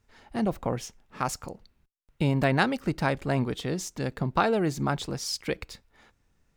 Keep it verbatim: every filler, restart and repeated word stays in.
and of course Haskell. In dynamically typed languages, the compiler is much less strict.